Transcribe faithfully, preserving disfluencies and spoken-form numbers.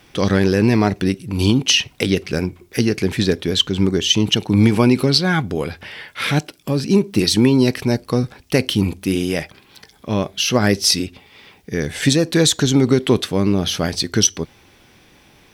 arany lenne, már pedig nincs, egyetlen, egyetlen fizetőeszköz mögött sincs, akkor mi van igazából? Hát az intézményeknek a tekintélye. A svájci fizetőeszköz mögött ott van a svájci központ.